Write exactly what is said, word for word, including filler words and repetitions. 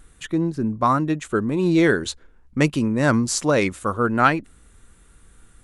in bondage for many years, making them slave for her night